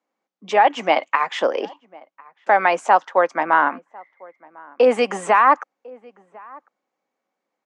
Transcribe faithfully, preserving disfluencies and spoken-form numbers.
judgment, actually, from myself towards my mom is exactly